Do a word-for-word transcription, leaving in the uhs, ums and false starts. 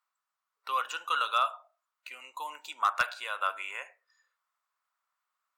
तो अर्जुन को लगा कि उनको उनकी माता की याद आ गई है